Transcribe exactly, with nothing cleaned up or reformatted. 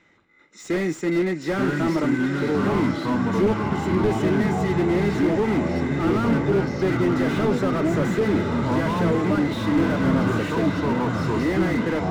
Sen senini can tamırım kurulum, çok üstünde senden silmeye yoğum, anam kurup bergen yaşav sağatsa sen, yaşavıma işini de karatsa sen.